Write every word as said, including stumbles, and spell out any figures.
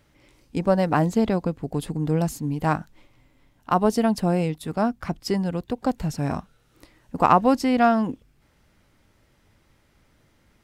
이번에 만세력을 보고 조금 놀랐습니다. 아버지랑 저의 일주가 갑진으로 똑같아서요. 그리고 아버지랑